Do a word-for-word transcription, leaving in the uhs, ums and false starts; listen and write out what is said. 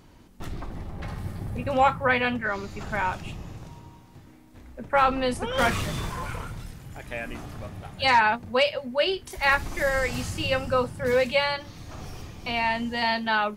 You can walk right under them if you crouch. The problem is the crusher. Okay, I need to go that way. Yeah, wait, wait after you see them go through again, and then uh,